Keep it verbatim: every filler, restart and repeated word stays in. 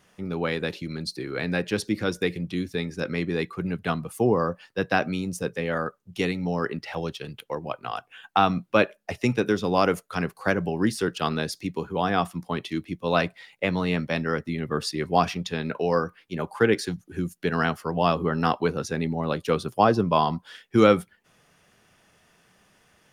the way that humans do, and that just because they can do things that maybe they couldn't have done before, that that means that they are getting more intelligent or whatnot. Um, but I think that there's a lot of kind of credible research on this. People who I often point to, people like Emily M. Bender at the University of Washington, or, you know, critics who've, who've been around for a while who are not with us anymore, like Joseph Weizenbaum, who have